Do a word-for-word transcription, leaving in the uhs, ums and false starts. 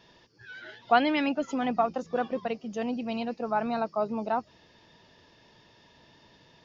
Quando il mio amico Simone Pau trascura per parecchi giorni di venire a trovarmi alla Cosmograph